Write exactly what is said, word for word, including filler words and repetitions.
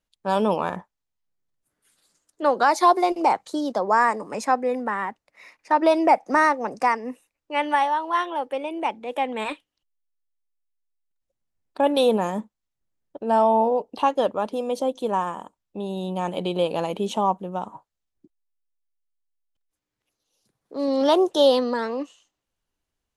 แล้วหนูอ่ะหนูก็ชอบเล่นแบบพี่แต่ว่าหนูไม่ชอบเล่นบาสชอบเล่นแบดมากเหมือนกันงั้นไว้ว่างๆเราไปเล่นแบดด้วยกันไหมก็ดีนะแล้วถ้าเกิดว่าที่ไม่ใช่กีฬามีงานอดิเรกอะไรที่ชอบหรือเปล่าอืมเล่นเกมมั้ง